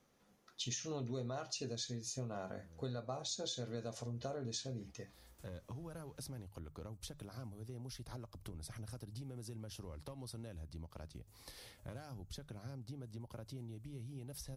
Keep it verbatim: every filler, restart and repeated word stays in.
Ci sono due marce da selezionare, quella bassa serve ad affrontare le salite. هو راهو اسمعني نقول لك راهو بشكل عام وهذا مش يتعلق بتونس، احنا خاطر ديما مازال مشروع تو وصلنا لها الديمقراطيه. راهو بشكل عام ديما الديمقراطيه النيابيه هي نفسها